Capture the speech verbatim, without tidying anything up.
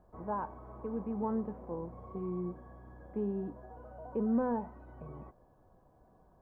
that it would be wonderful to be immersed in it.